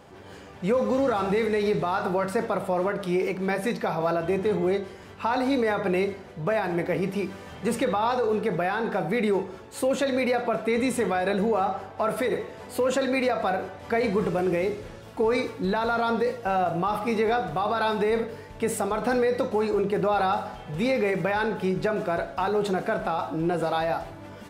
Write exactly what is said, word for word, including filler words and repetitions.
योग गुरु रामदेव ने ये बात व्हाट्सएप पर फॉरवर्ड किए एक मैसेज का हवाला देते हुए हाल ही में अपने बयान में कही थी, जिसके बाद उनके बयान का वीडियो सोशल मीडिया पर तेज़ी से वायरल हुआ और फिर सोशल मीडिया पर कई गुट बन गए। कोई लाला रामदेव माफ़ कीजिएगा बाबा रामदेव के समर्थन में तो कोई उनके द्वारा दिए गए बयान की जमकर आलोचना करता नजर आया।